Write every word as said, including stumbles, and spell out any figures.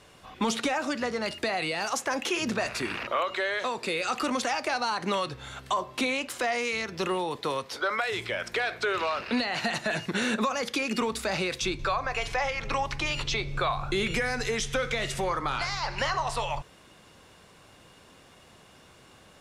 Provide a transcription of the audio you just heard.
Most kell, hogy legyen egy perjel, aztán két betű. Oké. Okay. Oké, okay, akkor most el kell vágnod a kék-fehér drótot. De melyiket? Kettő van. Nem. Van egy kék drót fehér csikka, meg egy fehér drót kék csikka. Igen, és tök egyformák. Nem, nem azok.